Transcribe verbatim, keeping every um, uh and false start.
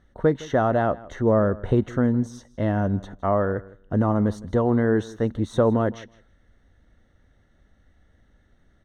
Quick shout out to our patrons and our anonymous donors. Thank you so much.